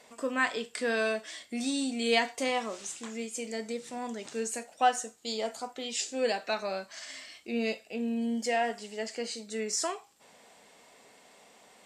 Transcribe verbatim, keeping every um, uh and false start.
coma et que Lee il est à terre parce qu'il voulait essayer de la défendre et que Sakura se fait attraper les cheveux là par euh, une, une ninja du village caché de sang.